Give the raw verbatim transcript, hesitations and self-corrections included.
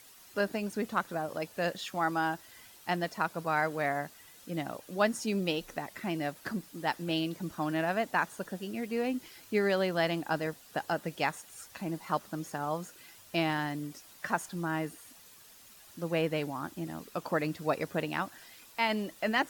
the things we've talked about, like the shawarma and the taco bar, where, you know, once you make that kind of com- that main component of it, that's the cooking you're doing. You're really letting other the, uh, the guests kind of help themselves and customize the way they want, you know, according to what you're putting out. And and that's